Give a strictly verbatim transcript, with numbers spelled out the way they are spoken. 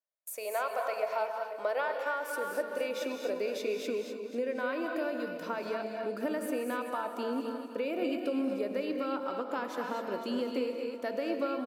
सेनापतयः मराठासुभद्रेषु प्रदेशेषु निर्णायकयुद्धाय मुघलसेनापातीन् प्रेरयितुं यदैव अवकाशः प्रतीयते तदैव